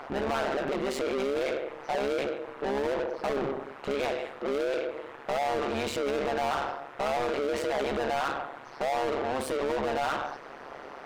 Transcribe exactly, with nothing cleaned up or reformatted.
निर्माण करते, जैसे ए ए ओ औ, ठीक है, ए और ई से ए बना, और ए से आई बना, और ओ से ओ बना,